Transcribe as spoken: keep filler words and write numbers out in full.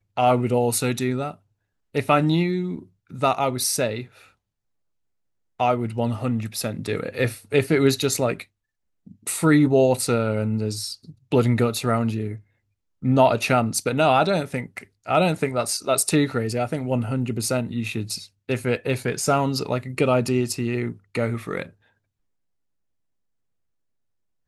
I would also do that. If I knew that I was safe, I would one hundred percent do it. If if it was just like free water and there's blood and guts around you, not a chance. But no, I don't think I don't think that's that's too crazy. I think one hundred percent you should if it if it sounds like a good idea to you, go for it.